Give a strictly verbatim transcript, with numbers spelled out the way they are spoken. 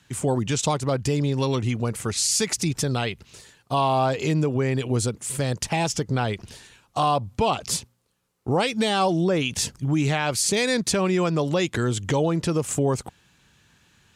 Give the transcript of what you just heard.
Before we just talked about Damian Lillard. He went for sixty tonight uh, in the win. It was a fantastic night. Uh, but right now, late, we have San Antonio and the Lakers going to the fourth.